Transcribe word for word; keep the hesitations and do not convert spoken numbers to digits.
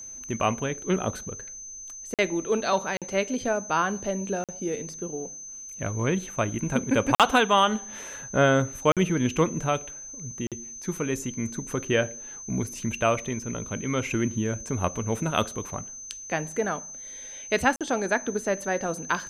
dem Bahnprojekt Ulm-Augsburg. Sehr gut. Und auch ein täglicher Bahnpendler hier ins Büro. Jawohl, ich fahre jeden Tag mit der Parthalbahn, äh, freue mich über den Stundentakt und die zuverlässigen Zugverkehr und muss nicht im Stau stehen, sondern kann immer schön hier zum Hauptbahnhof nach Augsburg fahren. Ganz genau. Jetzt hast du schon gesagt, du bist seit zweitausendacht